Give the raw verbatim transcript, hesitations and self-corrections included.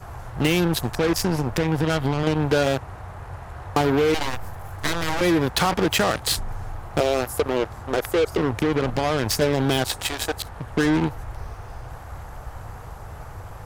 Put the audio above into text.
names and places and things that I've learned uh, my way on my way to the top of the charts. Uh, for my, my first little gig at a bar in Salem, Massachusetts, for free.